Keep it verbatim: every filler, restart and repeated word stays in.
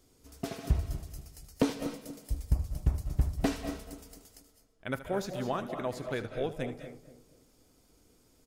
And of course, if you want, you can also play the whole thing